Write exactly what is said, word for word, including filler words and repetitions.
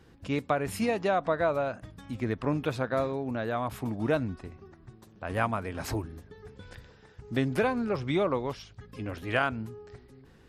que parecía ya apagada y que de pronto ha sacado una llama fulgurante, la llama del azul. Vendrán los biólogos y nos dirán